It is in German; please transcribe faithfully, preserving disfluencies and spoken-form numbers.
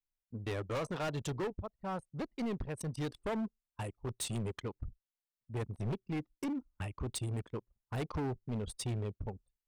Der Börsenradio To Go Podcast wird Ihnen präsentiert vom Heiko Theme Club. Werden Sie Mitglied im Heiko Theme Club. heiko Theme punkt